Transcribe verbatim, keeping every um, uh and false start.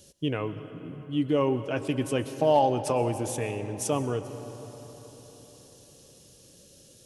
you know, you go, I think it's like fall, it's always the same, and summer it's